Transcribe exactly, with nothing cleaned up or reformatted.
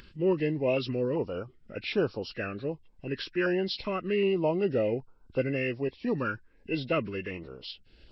Morgan was, moreover, a cheerful scoundrel, and experience taught me long ago that a knave with humour is doubly dangerous.